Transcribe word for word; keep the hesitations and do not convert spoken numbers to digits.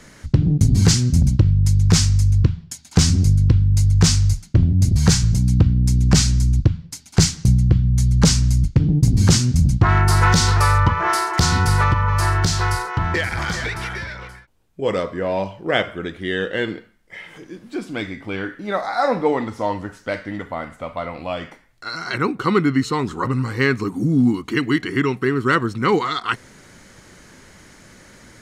What up, y'all? Rap Critic here, and just to make it clear, you know, I don't go into songs expecting to find stuff I don't like. I don't come into these songs rubbing my hands like, ooh, I can't wait to hate on famous rappers. No, I... I...